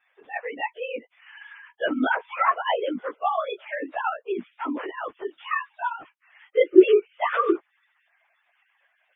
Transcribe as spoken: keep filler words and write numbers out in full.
every decade. The must-have item for fall, it turns out, is someone else's cast-off. This may sound